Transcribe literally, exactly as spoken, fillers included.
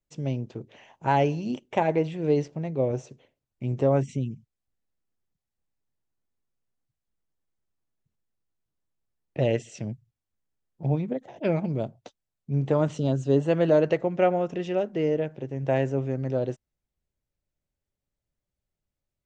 conhecimento. Aí caga de vez com o negócio. Então, assim, péssimo. Ruim pra caramba. Então, assim, às vezes é melhor até comprar uma outra geladeira pra tentar resolver melhor